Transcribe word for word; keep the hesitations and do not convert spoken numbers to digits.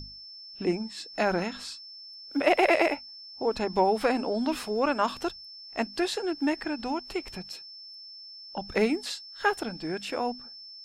links en rechts. Mee, hoort hij boven en onder, voor en achter, en tussen het mekkeren door tikt het. Opeens gaat er een deurtje open.